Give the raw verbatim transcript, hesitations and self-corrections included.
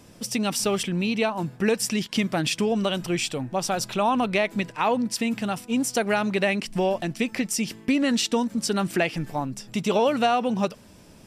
Posting auf Social Media und plötzlich kommt ein Sturm der Entrüstung. Was als kleiner Gag mit Augenzwinkern auf Instagram gedenkt war, entwickelt sich binnen Stunden zu einem Flächenbrand. Die Tirol-Werbung hat